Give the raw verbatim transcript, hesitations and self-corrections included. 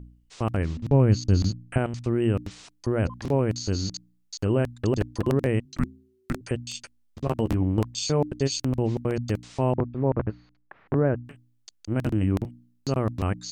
Five voices. Have three of correct voices. Select rate. Pitched. Volume. Show additional voice if followed voice. Red. Menu. Zarbox.